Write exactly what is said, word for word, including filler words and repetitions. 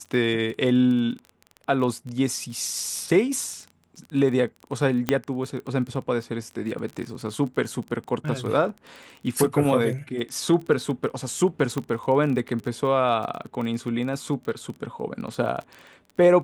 Este, él a los dieciséis, le dia- o sea, él ya tuvo, ese, o sea, empezó a padecer este diabetes, o sea, súper, súper corta su edad. Y fue Súper como de joven. que súper, súper, o sea, súper, súper joven, de que empezó a, con insulina súper, súper joven, o sea, pero